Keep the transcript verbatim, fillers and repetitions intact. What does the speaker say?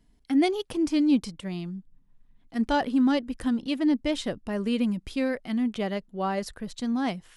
And then he continued to dream, and thought he might become even a bishop by leading a pure, energetic, wise Christian life.